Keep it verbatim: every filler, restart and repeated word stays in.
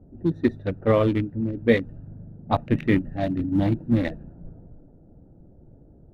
Little sister crawled into my bed after she'd had a nightmare.